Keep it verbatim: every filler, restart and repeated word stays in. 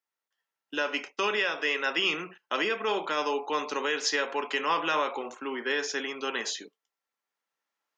La victoria de Nadine había provocado controversia porque no hablaba con fluidez el indonesio.